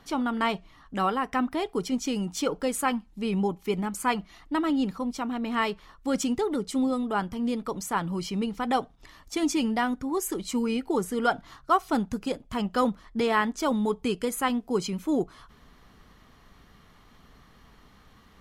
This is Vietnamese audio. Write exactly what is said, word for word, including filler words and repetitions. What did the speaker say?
trong năm nay. Đó là cam kết của chương trình Triệu cây xanh vì một Việt Nam xanh năm hai nghìn không trăm hai mươi hai vừa chính thức được Trung ương Đoàn Thanh niên Cộng sản Hồ Chí Minh phát động. Chương trình đang thu hút sự chú ý của dư luận, góp phần thực hiện thành công đề án trồng một tỷ cây xanh của Chính phủ